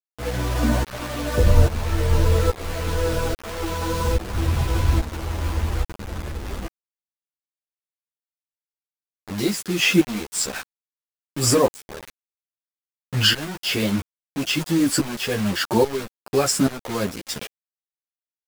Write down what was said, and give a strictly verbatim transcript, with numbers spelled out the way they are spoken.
Действующие лица. Взрослые. Джен Чэнь, учительница начальной школы, классный руководитель.